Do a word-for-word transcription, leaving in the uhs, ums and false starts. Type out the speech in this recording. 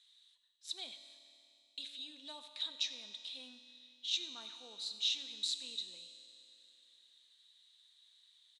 Smith, if you love country and king, shoe my horse and shoe him speedily.